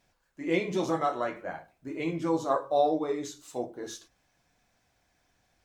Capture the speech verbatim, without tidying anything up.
The angels are not like that. The angels are always focused